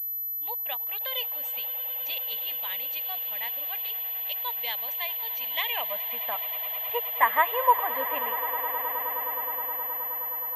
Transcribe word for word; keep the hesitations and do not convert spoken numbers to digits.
ମୁଁ ପ୍ରକୃତରେ ଖୁସି ଯେ ଏହି ବାଣିଜ୍ୟିକ ଭଡ଼ାଗୃହଟି ଏକ ବ୍ୟାବସାୟିକ ଜିଲ୍ଲାରେ ଅବସ୍ଥିତ। ଠିକ୍ ତାହା ହିଁ ମୁଁ ଖୋଜୁଥିଲି।